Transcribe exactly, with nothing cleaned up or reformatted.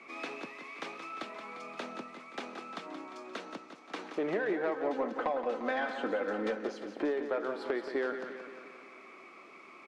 In here you have what we call the master bedroom. You have this big bedroom space here.